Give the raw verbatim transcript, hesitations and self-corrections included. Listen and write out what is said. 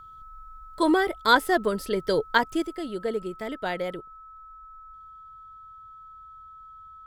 కుమార్ ఆశా భోంస్లేతో అత్యధిక యుగళగీతాలు పాడారు.